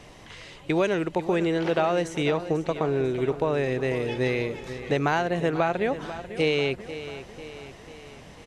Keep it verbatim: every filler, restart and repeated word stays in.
Y bueno, el Grupo Juvenil El Dorado decidió, junto con el grupo de, de, de, de madres del barrio, eh,